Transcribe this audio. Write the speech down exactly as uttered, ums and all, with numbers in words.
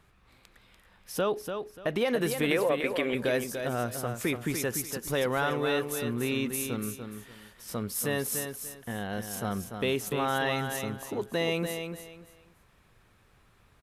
So, so at the end of this video, I'll be giving you guys uh, some free presets to play around with, some leads, some some synths, uh, some bass lines, some cool things.